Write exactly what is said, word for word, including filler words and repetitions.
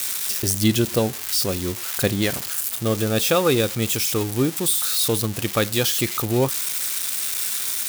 с Digital в свою карьеру. Но для начала я отмечу, что выпуск создан при поддержке Quark.